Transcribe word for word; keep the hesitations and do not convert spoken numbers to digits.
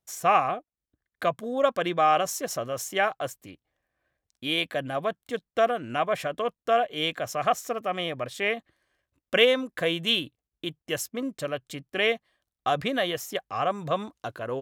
सा कपूरपरिवारस्य सदस्या अस्ति, एकनवत्युत्तरनवशतोत्तरएकसहस्रतमे वर्षे प्रेम् कैदी इत्यस्मिन् चलच्चित्रे अभिनयस्य आरम्भम् अकरोत्।